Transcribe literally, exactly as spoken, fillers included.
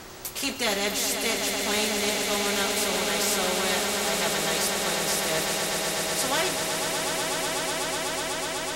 Keep that edge stitch plain knit going up so when I sew it, I have a nice plain stitch. So I